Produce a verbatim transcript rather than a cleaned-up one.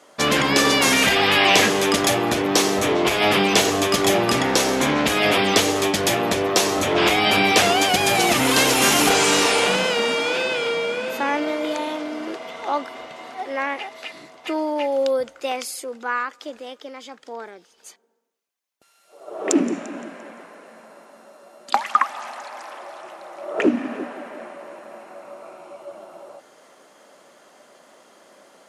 Na, tu gde su bake, deke, naša porodica.